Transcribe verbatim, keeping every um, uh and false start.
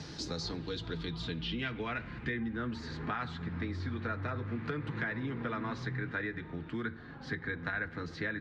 Estação com o ex-prefeito Santin. Agora terminamos esse espaço que tem sido tratado com tanto carinho pela nossa Secretaria de Cultura, secretária Franciele